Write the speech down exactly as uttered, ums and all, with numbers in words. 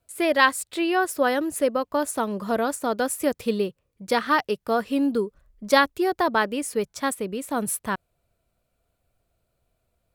ସେ ରାଷ୍ଟ୍ରୀୟ ସ୍ୱୟଂସେବକ ସଂଘର ସଦସ୍ୟ ଥିଲେ, ଯାହା ଏକ ହିନ୍ଦୁ ଜାତୀୟତାବାଦୀ ସ୍ୱେଚ୍ଛାସେବୀ ସଂସ୍ଥା ।